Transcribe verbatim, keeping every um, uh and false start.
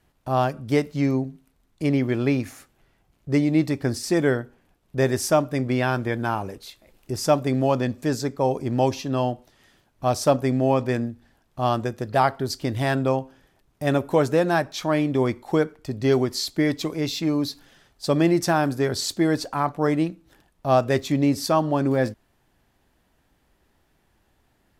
uh, get you any relief, then you need to consider that it's something beyond their knowledge. It's something more than physical, emotional, uh, something more than uh, that the doctors can handle. And of course, they're not trained or equipped to deal with spiritual issues. So many times there are spirits operating uh, that you need someone who has